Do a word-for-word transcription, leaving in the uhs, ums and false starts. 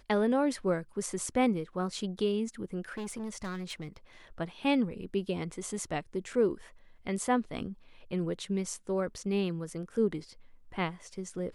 Eleanor's work was suspended while she gazed with increasing astonishment, but Henry began to suspect the truth, and something, in which Miss Thorpe's name was included, passed his lips.